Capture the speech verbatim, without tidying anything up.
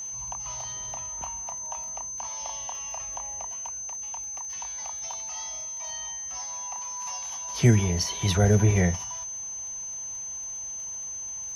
Here he is. He's right over here.